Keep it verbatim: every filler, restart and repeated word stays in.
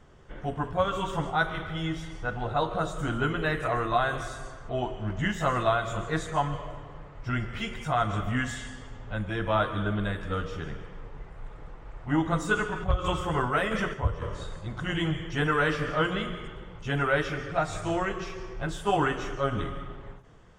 For proposals from I P Ps that will help us to eliminate our reliance or reduce our reliance on Eskom during peak times of use and thereby eliminate load shedding. We will consider proposals from a range of projects, including generation only, generation plus storage, and storage only.